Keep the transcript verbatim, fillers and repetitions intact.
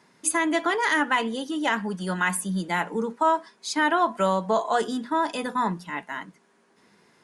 نویسندگان اولیهی یهودی و مسیحی در اروپا شراب را با آیینها ادغام کردند.